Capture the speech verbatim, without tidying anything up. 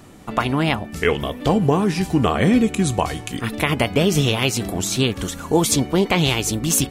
Papai Noel. É o Natal Mágico na Erics Bike. A cada dez reais em concertos ou cinquenta reais em bicicleta,